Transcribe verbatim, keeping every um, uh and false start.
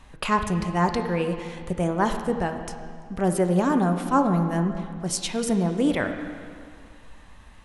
captained to that degree that they left the boat. Brasiliano, following them, was chosen their leader.